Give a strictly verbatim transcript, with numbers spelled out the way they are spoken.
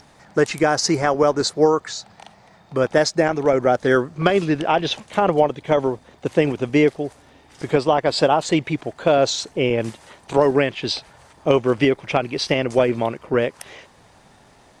let you guys see how well this works. But that's down the road right there. Mainly, I just kind of wanted to cover the thing with the vehicle, because like I said, I see people cuss and throw wrenches over a vehicle trying to get standard wave on it correct.